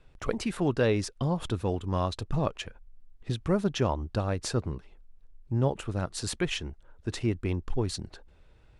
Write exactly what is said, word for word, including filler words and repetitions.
Twenty-four days after Voldemar's departure, his brother John died suddenly, not without suspicion that he had been poisoned.